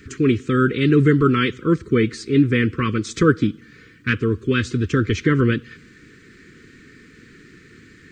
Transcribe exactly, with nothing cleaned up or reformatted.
twenty-third and November ninth earthquakes in Van Province, Turkey, at the request of the Turkish government.